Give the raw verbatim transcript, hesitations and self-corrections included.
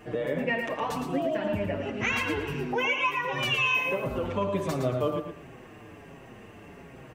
There. We gotta put all these liquids on here though. We're gonna win! Don't, don't focus on that. Focus.